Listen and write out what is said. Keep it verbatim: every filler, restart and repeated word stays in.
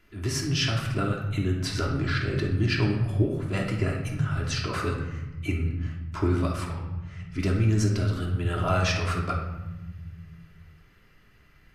WissenschaftlerInnen zusammengestellte Mischung hochwertiger Inhaltsstoffe in Pulverform. Vitamine sind da drin, Mineralstoffe,